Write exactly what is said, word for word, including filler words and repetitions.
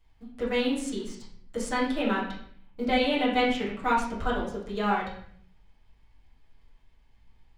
The rain ceased, the sun came out, and Diana ventured across the puddles of the yard.